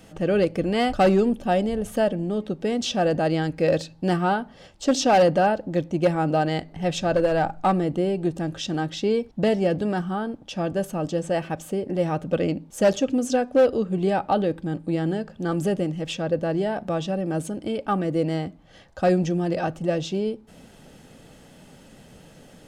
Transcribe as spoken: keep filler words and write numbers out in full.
terorê kirine Qayyum tayinê li ser nod û pênc şaredariyan kir. Niha çil şaredar girtîgehan dane. Hev şaredara Amedê Gultenkuşa Nakşî beriya du mehan çardeh sal cezaya hepsê lê hat birîn. Selçuk Mizraklı û Hülya Alökmen uyanık namzedên hev şaredariya bajarê mezin ê Amedê ne. Qayyum Cumalî Atîla jî